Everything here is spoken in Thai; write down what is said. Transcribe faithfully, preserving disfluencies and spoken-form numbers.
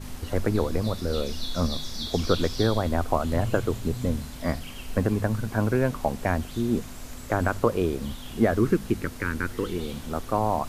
ใช้ประโยชน์ได้หมดเลยเออผมจดเลคเชอร์ไว้นะพอเนี้ยสรุปนิดนึงอ่ะมันจะมีทั้งทั้งเรื่องของการที่การรักตัวเองอย่ารู้สึกผิดกับการรักตัวเองแล้วก็